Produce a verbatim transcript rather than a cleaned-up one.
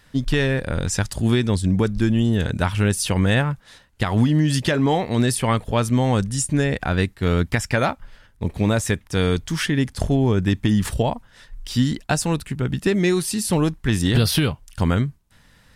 Mickey euh, s'est retrouvé dans une boîte de nuit d'Argelès-sur-Mer. Car oui, musicalement, on est sur un croisement Disney avec euh, Cascada. Donc on a cette euh, touche électro des pays froids qui a son lot de culpabilité, mais aussi son lot de plaisir. Bien sûr. Quand même.